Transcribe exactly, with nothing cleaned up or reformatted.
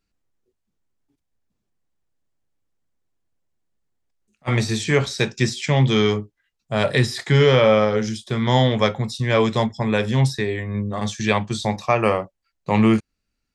Ah, mais c'est sûr, cette question de euh, est-ce que euh, justement on va continuer à autant prendre l'avion, c'est une- un sujet un peu central euh, dans nos